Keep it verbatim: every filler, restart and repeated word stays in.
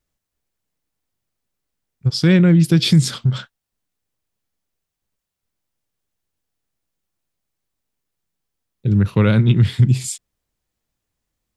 No sé, no he visto Chainsaw Man. El mejor anime, dice.